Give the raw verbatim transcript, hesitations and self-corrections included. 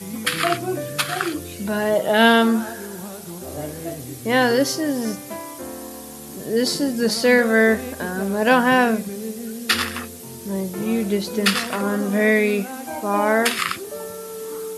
But um, yeah, this is this is the server. Um, I don't have my view distance on very far.